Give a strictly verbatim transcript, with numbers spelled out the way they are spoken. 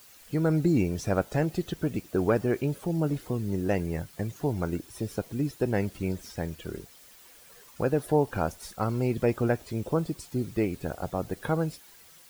Human beings have attempted to predict the weather informally for millennia and formally since at least the nineteenth century. Weather forecasts are made by collecting quantitative data about the current